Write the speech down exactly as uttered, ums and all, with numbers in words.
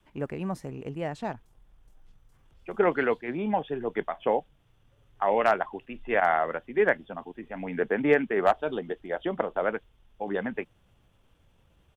lo que vimos el, el día de ayer. Yo creo que lo que vimos es lo que pasó. Ahora la justicia brasilera, que es una justicia muy independiente, va a hacer la investigación para saber, obviamente,